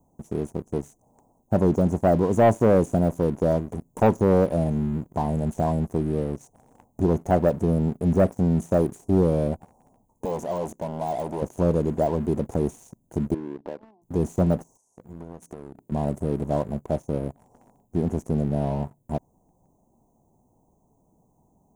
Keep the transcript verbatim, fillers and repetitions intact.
which is heavily gentrified, but it was also a center for drug culture and buying and selling for years. People talk about doing injection sites here. There's always been that idea floated that that would be the place to be, but there's so much real estate, monetary development pressure. It'd be interesting to know how